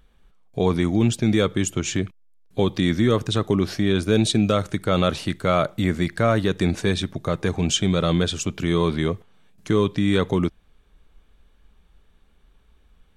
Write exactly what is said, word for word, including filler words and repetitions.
οδηγούν στην διαπίστωση ότι οι δύο αυτές ακολουθίες δεν συντάχθηκαν αρχικά ειδικά για την θέση που κατέχουν σήμερα μέσα στο τριώδιο και ότι οι ακολουθίες